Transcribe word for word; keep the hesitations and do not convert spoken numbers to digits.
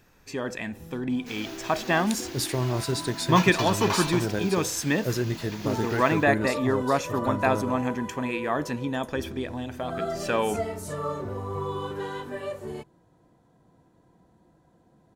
yards and thirty-eight touchdowns. A strong autistic Monken also produced Ito Smith, as indicated by the running back that year, rushed for one thousand one hundred twenty-eight yards, and he now plays for the Atlanta Falcons. So